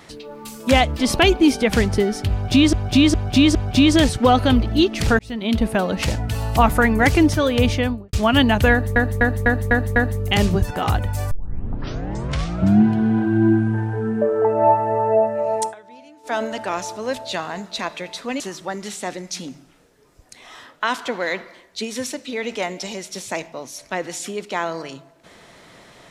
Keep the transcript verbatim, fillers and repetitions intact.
Yet, despite these differences, Jesus, Jesus, Jesus, Jesus welcomed each person into fellowship, offering reconciliation with one another and with God. A reading from the Gospel of John, chapter twenty, verses one to seventeen. Afterward, Jesus appeared again to his disciples by the Sea of Galilee.